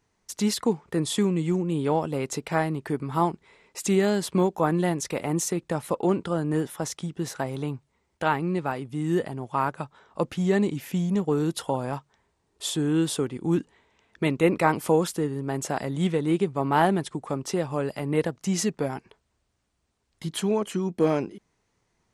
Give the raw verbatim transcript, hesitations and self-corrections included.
Stisco den syvende juni i år lagde til kajen i København, stirrede små grønlandske ansigter forundret ned fra skibets railing. Drengene var i hvide anorakker og pigerne i fine røde trøjer. Søde så de ud, men dengang forestillede man sig alligevel ikke, hvor meget man skulle komme til at holde af netop disse børn. De toogtyve børn